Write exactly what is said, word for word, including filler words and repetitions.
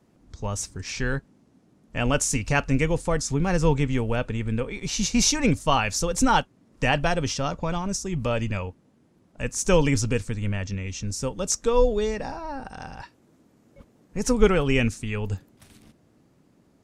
plus for sure. And let's see, Captain Gigglefarts, we might as well give you a weapon, even though he's shooting five, so it's not that bad of a shot, quite honestly, but, you know, it still leaves a bit for the imagination. So let's go with, ah, I guess we'll go to Lee Enfield.